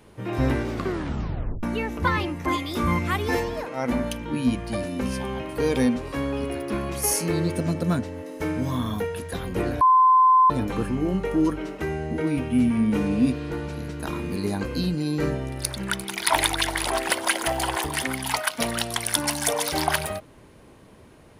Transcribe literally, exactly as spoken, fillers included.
You're fine, Queenie. How do you feel? Widih, sangat keren. Kita taruh sini, teman-teman. Wow, kita ambil yang berlumpur. Widih, kita ambil yang ini.